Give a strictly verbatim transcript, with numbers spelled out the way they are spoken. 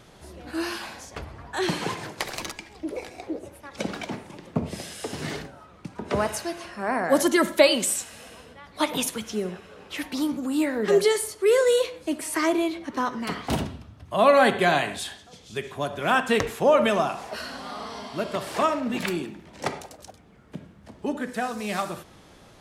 What's with her? What's with your face? What is with you? You're being weird. I'm just really excited about math. All right, guys. The quadratic formula. Let the fun begin. Who could tell me how the